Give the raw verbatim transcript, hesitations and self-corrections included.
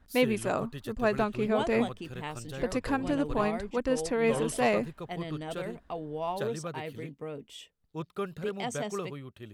Maybe so, replied Don Quixote. But to come to the point, what does Teresa say? And another, a walrus ivory brooch. The S S